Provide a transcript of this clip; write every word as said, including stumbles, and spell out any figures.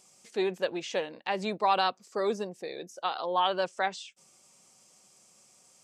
foods that we shouldn't. As you brought up, frozen foods, uh, a lot of the fresh